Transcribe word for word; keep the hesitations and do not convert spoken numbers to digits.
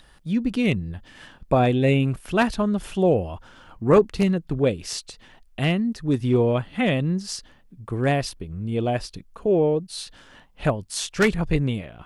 You begin by laying flat on the floor, roped in at the waist, and with your hands grasping the elastic cords held straight up in the air.